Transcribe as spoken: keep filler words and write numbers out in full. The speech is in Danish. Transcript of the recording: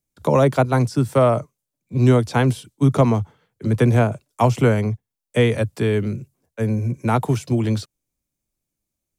Så går der ikke ret lang tid før New York Times udkommer med den her afsløring af, at øh, en narkosmuglings